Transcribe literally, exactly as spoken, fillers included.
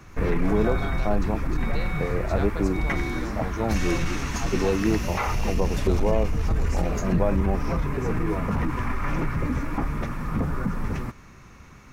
Euh, Louelos, par exemple, euh, avec le- l'argent de, de, de loyer qu'on qu'on va recevoir, on, on va alimenter.